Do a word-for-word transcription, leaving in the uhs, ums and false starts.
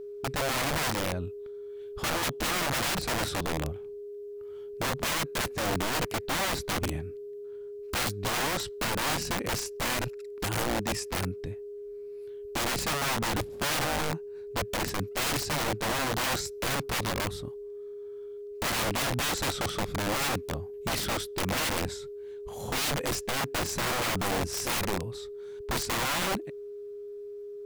y te dará lo ideal. Job puede reírse de su dolor. No puede pretender que todo está bien, pues Dios parece estar tan distante. Parece no haber forma de presentarse ante un Dios tan poderoso. Cuando Dios dice su sufrimiento y sus temores, Job está empezando a vencerlos, pues aún